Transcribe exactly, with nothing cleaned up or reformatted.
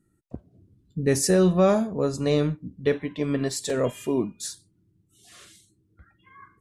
De Silva was named Deputy Minister of Foods.